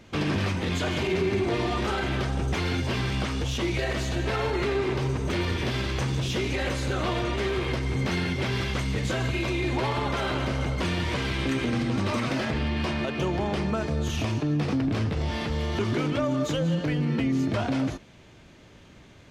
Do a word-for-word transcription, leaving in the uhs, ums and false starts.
It's a new woman. She gets to know you. She gets to own you. It's a key woman. I don't want much. The good Lord says beneath my